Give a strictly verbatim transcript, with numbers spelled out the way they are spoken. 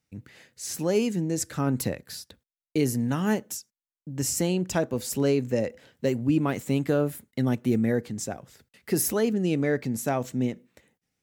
Slave in this context is not the same type of slave that, that we might think of in like the American South. Because slave in the American South meant